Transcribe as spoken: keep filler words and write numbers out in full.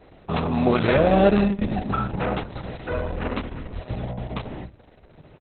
Mulheres